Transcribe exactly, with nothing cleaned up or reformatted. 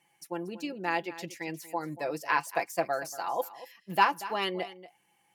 when we do magic to transform those aspects of ourselves, that's when